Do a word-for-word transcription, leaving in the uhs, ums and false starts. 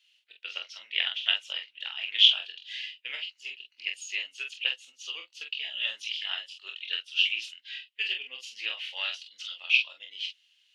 Mit Besatzung die Anschnallzeichen wieder eingeschaltet. Wir möchten Sie bitten, jetzt zu Ihren Sitzplätzen zurückzukehren und Ihren Sicherheitsgurt wieder zu schließen. Bitte benutzen Sie auch vorerst unsere Waschräume nicht.